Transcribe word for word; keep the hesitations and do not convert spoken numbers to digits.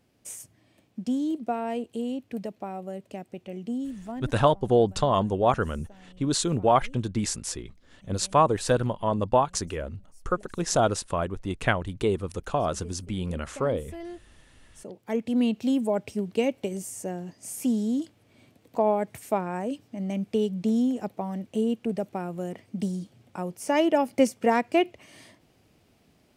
d by a to the power capital D. With the help of old Tom, the waterman, he was soon washed into decency, and his father set him on the box again, perfectly satisfied with the account he gave of the cause of his being in a fray. So ultimately what you get is uh, C cot phi, and then take d upon a to the power d. Outside of this bracket,